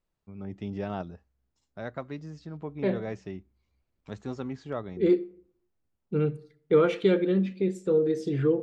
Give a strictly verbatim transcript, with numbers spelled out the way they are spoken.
Eu não entendia nada. Aí eu acabei desistindo um pouquinho de jogar É, isso aí. Mas tem uns amigos que jogam ainda. e, hum, eu acho que a grande questão desse jogo